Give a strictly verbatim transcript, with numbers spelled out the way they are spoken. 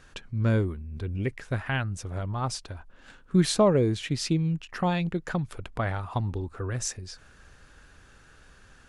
moaned, and licked the hands of her master, whose sorrows she seemed trying to comfort by her humble caresses.